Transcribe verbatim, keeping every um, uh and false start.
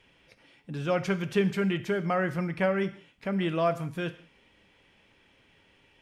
It is I, Trevor Tim, Trinity Trev Murray from the Curry, coming to you live from First